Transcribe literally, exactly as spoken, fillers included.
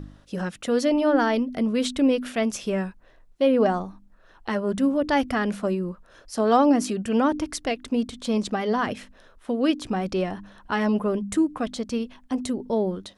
You have chosen your line and wish to make friends here. Very well. I will do what I can for you, so long as you do not expect me to change my life, for which, my dear, I am grown too crotchety and too old.